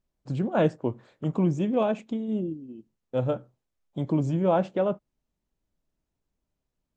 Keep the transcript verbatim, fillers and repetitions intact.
demais, pô. Inclusive, eu acho que. Aham. Inclusive, eu acho que ela